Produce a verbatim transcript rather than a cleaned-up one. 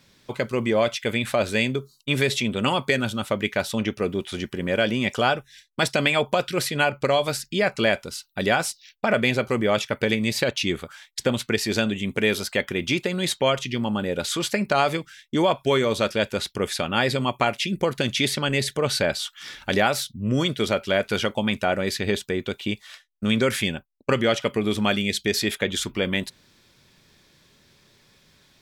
o que a Probiótica vem fazendo, investindo não apenas na fabricação de produtos de primeira linha, é claro, mas também ao patrocinar provas e atletas. Aliás, parabéns à Probiótica pela iniciativa. Estamos precisando de empresas que acreditem no esporte de uma maneira sustentável e o apoio aos atletas profissionais é uma parte importantíssima nesse processo. Aliás, muitos atletas já comentaram a esse respeito aqui no Endorfina. A Probiótica produz uma linha específica de suplementos